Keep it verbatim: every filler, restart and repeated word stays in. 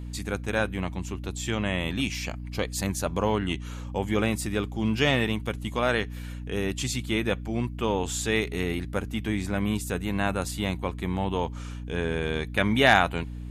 Si tratterà di una consultazione liscia, cioè senza brogli o violenze di alcun genere. In particolare eh, ci si chiede appunto se eh, il partito islamista di Ennahda sia in qualche modo eh, cambiato.